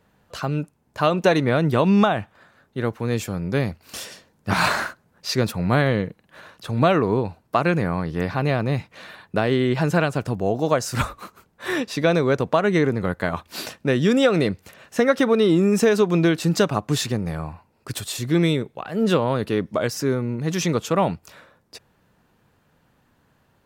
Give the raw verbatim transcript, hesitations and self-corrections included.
다음, 다음 달이면 연말이라고 보내주셨는데, 야, 시간 정말, 정말로 빠르네요. 이게 한 해 한 해 나이 한 살 한 살 더 먹어갈수록 시간은 왜 더 빠르게 흐르는 걸까요? 네, 윤희 형님. 생각해보니 인쇄소 분들 진짜 바쁘시겠네요. 그쵸. 지금이 완전 이렇게 말씀해주신 것처럼